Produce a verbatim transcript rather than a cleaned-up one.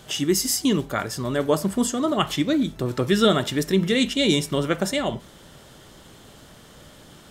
Ativa esse sino, cara. Senão o negócio não funciona não. Ativa aí. Tô, tô avisando. Ativa esse trem direitinho aí, hein? Senão você vai ficar sem alma.